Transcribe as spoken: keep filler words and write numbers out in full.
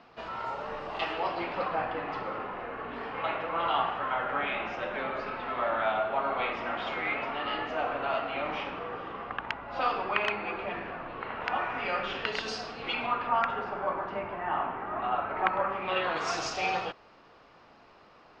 And what we put back into it, like the runoff from our drains that goes into our uh, waterways and our streams and then ends up in, uh, in the ocean. So the way we can help the ocean is just be more conscious of what we're taking out, uh, become more familiar with sustainable